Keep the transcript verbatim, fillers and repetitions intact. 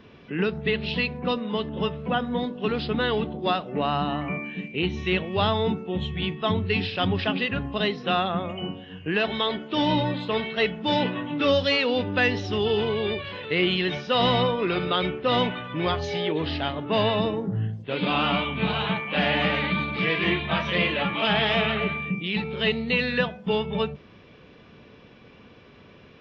Le berger, comme autrefois, montre le chemin aux trois rois, et ces rois, en poursuivant des chameaux chargés de présents, leurs manteaux sont très beaux, dorés au pinceau, et ils ont le menton noirci au charbon. De grand matin, j'ai vu passer leurs frères, ils traînaient leurs pauvres